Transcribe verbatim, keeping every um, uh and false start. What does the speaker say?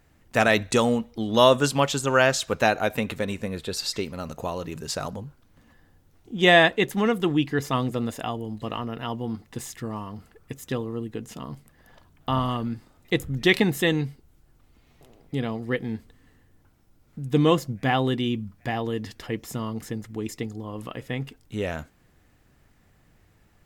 that I don't love as much as the rest, but that I think, if anything, is just a statement on the quality of this album. Yeah, it's one of the weaker songs on this album, but on an album this strong, it's still a really good song. Um, it's Dickinson, you know, written the most ballady ballad type song since Wasting Love, I think. Yeah.